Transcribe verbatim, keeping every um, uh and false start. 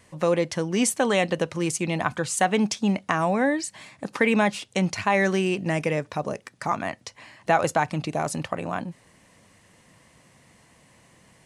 voted to lease the land to the police union after seventeen hours of pretty much entirely negative public comment. That was back in two thousand twenty-one.